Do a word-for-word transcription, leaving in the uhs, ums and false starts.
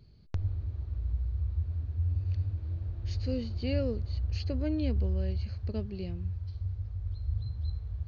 что сделать чтобы не было этих проблем